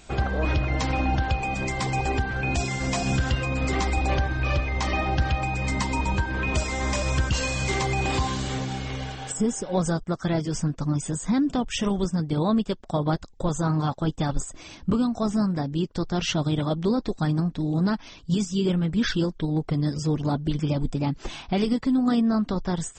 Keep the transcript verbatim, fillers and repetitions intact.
Siz Ozodlik radiosini tinglaysiz ham topshirig'imizni davom etib Qobat Qozonga qaytamiz. Bugun Qozonda buyuk tatar shoiri Abdulla To'qayning tug'uuna yuz yigirma besh yil to'lу kuni zo'rlab belgilab o'tildi. Haligi kun o'ng'ayindan Tatariston